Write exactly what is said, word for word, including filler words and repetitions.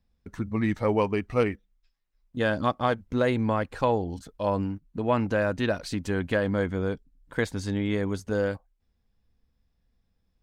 I couldn't believe how well they played. Yeah, I, I blame my cold on the one day I did actually do a game over the Christmas and New Year was the